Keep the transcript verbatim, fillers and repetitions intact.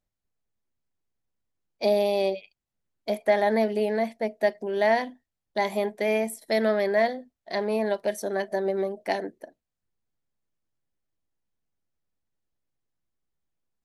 Eh, Está la neblina espectacular, la gente es fenomenal, a mí en lo personal también me encanta.